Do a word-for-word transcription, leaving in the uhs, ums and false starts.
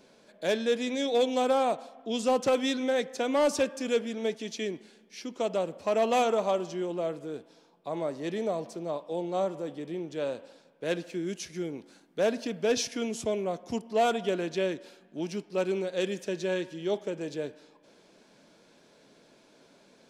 ellerini onlara uzatabilmek, temas ettirebilmek için şu kadar paralar harcıyorlardı. Ama yerin altına onlar da girince belki üç gün, belki beş gün sonra kurtlar gelecek, vücutlarını eritecek, yok edecek.